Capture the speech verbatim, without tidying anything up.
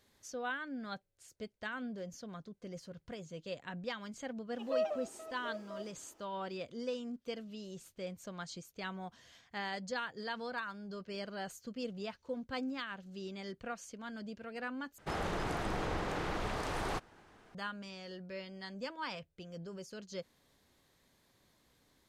anno, aspettando insomma tutte le sorprese che abbiamo in serbo per voi quest'anno, le storie, le interviste, insomma ci stiamo eh, già lavorando per stupirvi e accompagnarvi nel prossimo anno di programmazione. Da Melbourne andiamo a Epping, dove sorge